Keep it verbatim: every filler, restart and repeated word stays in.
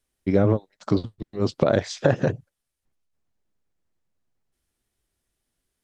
Brigava muito com os meus pais.